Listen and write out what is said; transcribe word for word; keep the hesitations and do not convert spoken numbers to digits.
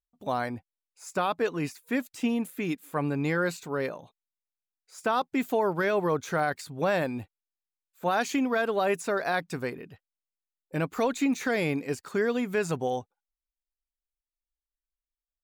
line, stop at least fifteen feet from the nearest rail. Stop before railroad tracks when flashing red lights are activated. An approaching train is clearly visible